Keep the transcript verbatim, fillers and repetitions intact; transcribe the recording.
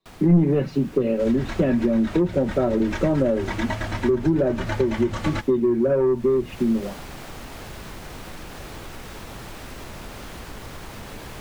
Universitaire, Lucien Bianco compare les camps nazis, le goulag soviétique et le Laodé chinois.